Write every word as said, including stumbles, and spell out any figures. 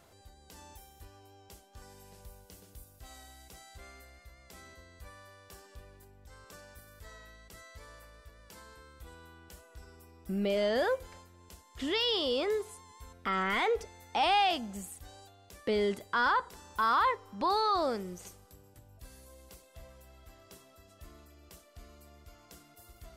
Milk, grains and eggs build up our bones.